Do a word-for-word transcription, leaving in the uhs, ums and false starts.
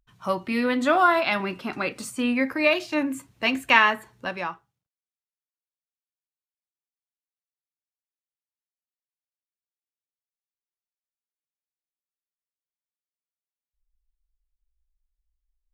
Hope you enjoy, and we can't wait to see your creations. Thanks, guys. Love y'all.